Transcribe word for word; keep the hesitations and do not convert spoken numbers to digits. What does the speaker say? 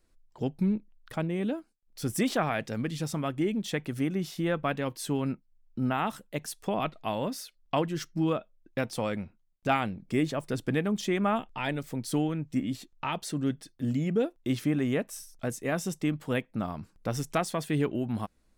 Gruppenkanäle. Zur Sicherheit, damit ich das nochmal gegenchecke, wähle ich hier bei der Option nach Export aus Audiospur erzeugen. Dann gehe ich auf das Benennungsschema, eine Funktion, die ich absolut liebe. Ich wähle jetzt als erstes den Projektnamen. Das ist das, was wir hier oben haben.